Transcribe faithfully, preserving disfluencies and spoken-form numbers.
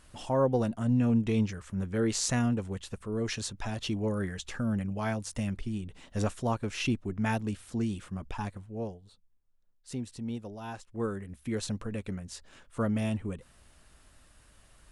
horrible and unknown danger from the very sound of which the ferocious Apache warriors turn in wild stampede as a flock of sheep would madly flee from a pack of wolves, seems to me the last word in fearsome predicaments for a man who had